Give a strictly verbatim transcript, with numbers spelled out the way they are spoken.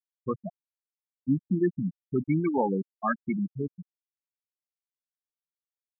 perfect. These conditions could be enrollers are treating patients.